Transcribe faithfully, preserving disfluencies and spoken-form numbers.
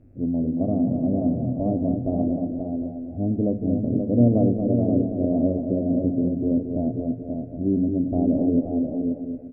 Kun oli varaa ajaa paikan päälle, henkilökunta oli todella ystävällistä ja oikein oikein tuo, että viimeisen päälle oli